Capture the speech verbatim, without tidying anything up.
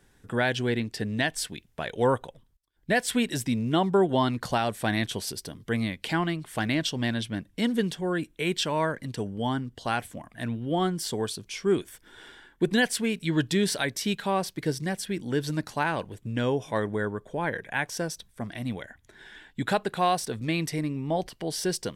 graduating to NetSuite by Oracle. NetSuite is the number one cloud financial system, bringing accounting, financial management, inventory, H R into one platform and one source of truth. With NetSuite, you reduce I T costs because NetSuite lives in the cloud with no hardware required, accessed from anywhere. You cut the cost of maintaining multiple systems